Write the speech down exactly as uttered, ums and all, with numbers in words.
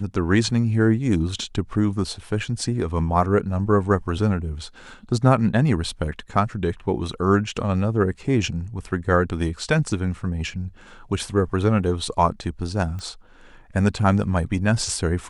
that the reasoning here used to prove the sufficiency of a moderate number of representatives does not in any respect contradict what was urged on another occasion with regard to the extensive information which the representatives ought to possess, and the time that might be necessary for